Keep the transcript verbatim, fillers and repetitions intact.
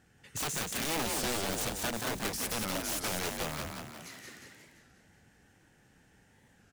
Et ça, ça crée aussi une certaine complexité dans l'histoire.